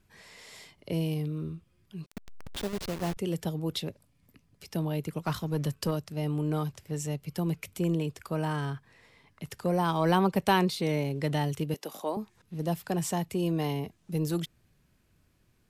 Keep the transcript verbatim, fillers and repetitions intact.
אני חושבת שהגעתי לתרבות שפתאום ראיתי כל כך הרבה דתות ואמונות, וזה פתאום הקטין לי את כל, ה... את כל העולם הקטן שגדלתי בתוכו, ודווקא נסעתי עם בן זוג